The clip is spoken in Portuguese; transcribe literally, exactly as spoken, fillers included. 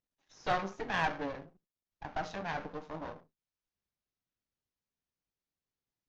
Sou alucinada, apaixonada por forró.